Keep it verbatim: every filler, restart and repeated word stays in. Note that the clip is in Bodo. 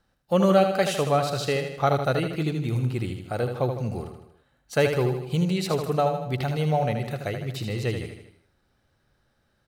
अनुराग काश्यपआ सासे भारतारि फिल्म दिहुनगिरि आरो फावखुंगुर, जायखौ हिन्दी सावथुनाव बिथांनि मावनायनि थाखाय मिथिनाय जायो।